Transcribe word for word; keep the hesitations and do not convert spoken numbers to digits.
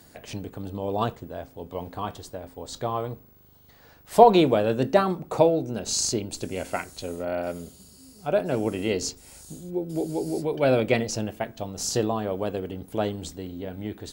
Infection becomes more likely, therefore bronchitis, therefore scarring. Foggy weather, the damp coldness seems to be a factor. Um, I don't know what it is, w w w whether again it's an effect on the cilia or whether it inflames the uh, mucous